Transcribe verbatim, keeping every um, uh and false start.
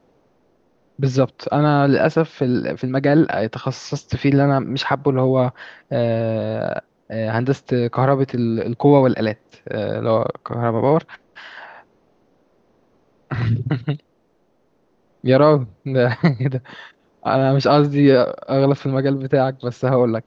بالظبط. انا للاسف في ال- في المجال تخصصت فيه اللي انا مش حابه، اللي هو آه، آه، هندسه كهرباء ال- القوه والالات، آه، اللي هو كهرباء باور. يا راجل ده إيه ده؟ انا مش قصدي اغلط في المجال بتاعك، بس هقول لك.